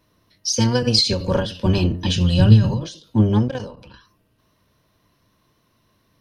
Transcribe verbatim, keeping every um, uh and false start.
Sent l'edició corresponent a juliol i agost un nombre doble.